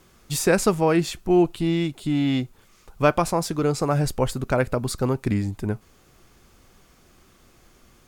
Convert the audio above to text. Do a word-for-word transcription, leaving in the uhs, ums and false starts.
de ser essa voz, tipo, que, que vai passar uma segurança na resposta do cara que tá buscando a crise, entendeu?